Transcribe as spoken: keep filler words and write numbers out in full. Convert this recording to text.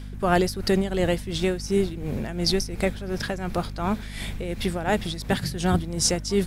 pour aller soutenir les réfugiés aussi, à mes yeux, c'est quelque chose de très important. Et puis voilà, et puis j'espère que ce genre d'initiative